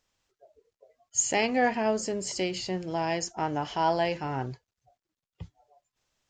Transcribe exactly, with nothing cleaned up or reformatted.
Sangerhausen station lies on the Halle-Hann.